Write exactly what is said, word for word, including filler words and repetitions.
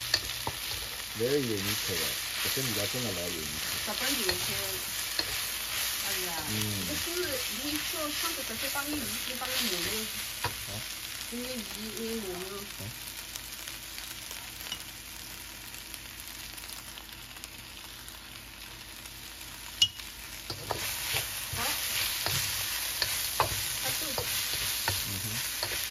very unique 嘅，我跟你家真的老 unique。十分有些，哎呀，嗯，就是你说上次这些帮你一起帮你磨的，好，今天一你磨的，好。